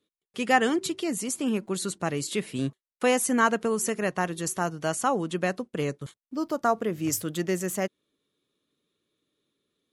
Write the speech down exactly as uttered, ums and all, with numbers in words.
que garante que existem recursos para este fim, foi assinada pelo secretário de Estado da Saúde, Beto Preto. Do total previsto de dezessete